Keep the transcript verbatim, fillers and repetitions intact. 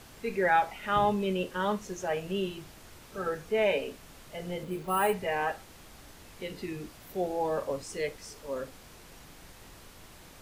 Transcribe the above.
figure out how many ounces I need per day, and then divide that into four or six or